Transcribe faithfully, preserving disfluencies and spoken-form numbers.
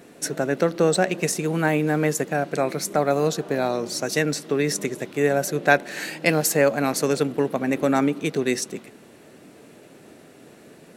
ciutat de Tortosa i que sigui una eina més de cara per als restauradors i per als agents turístics d'aquí de la ciutat en el seu, en el seu desenvolupament econòmic i turístic.